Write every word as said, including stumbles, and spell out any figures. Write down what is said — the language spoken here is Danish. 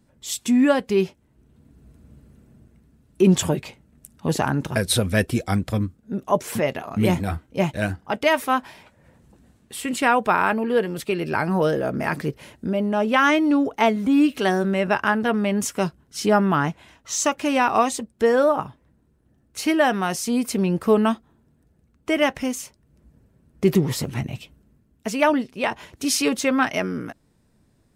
styrer det indtryk hos andre. Altså hvad de andre opfatter. Mener. Ja, ja. ja. Og derfor synes jeg jo bare, nu lyder det måske lidt langhåret eller mærkeligt, men når jeg nu er ligeglad med, hvad andre mennesker siger om mig, så kan jeg også bedre tillade mig at sige til mine kunder, det der pis, det duer simpelthen ikke. Altså, jeg, jeg, de siger jo til mig, jamen,